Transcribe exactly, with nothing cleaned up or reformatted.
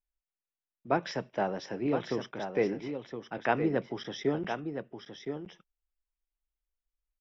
Va acceptar de cedir els seus castells a canvi de possessions